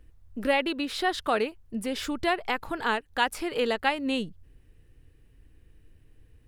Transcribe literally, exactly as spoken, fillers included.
Grady বিশ্বাস করে যে শ্যুটার এখন আর কাছের এলাকায় নেই।